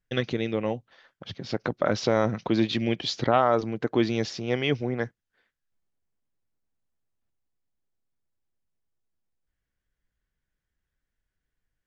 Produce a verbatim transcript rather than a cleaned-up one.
querendo ou não. Acho que essa, capa- essa coisa de muito strass, muita coisinha assim é meio ruim, né?